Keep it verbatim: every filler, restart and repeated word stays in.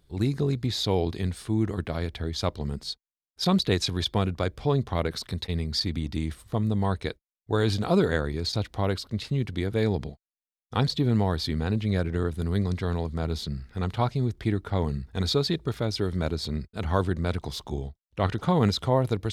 legally be sold in food or dietary supplements. Some states have responded by pulling products containing C B D from the market, whereas in other areas such products continue to be available. I'm Stephen Morrissey, Managing Editor of the New England Journal of Medicine, and I'm talking with Peter Cohen, an Associate Professor of Medicine at Harvard Medical School. Doctor Cohen has co-authored